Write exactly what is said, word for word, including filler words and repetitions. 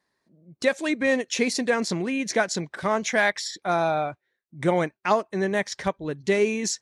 definitely been chasing down some leads, got some contracts uh, going out in the next couple of days.